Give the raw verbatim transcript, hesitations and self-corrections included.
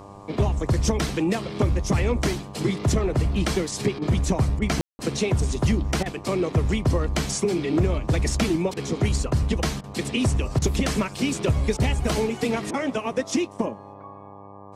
Off like the trunk of an elephant, the triumphant return of the ether, spitting retard, rebirth. But chances of you having another rebirth, slim to none, like a skinny Mother Teresa. Give a f***, it's Easter, so kiss my keister, cause that's the only thing I turned the other cheek for.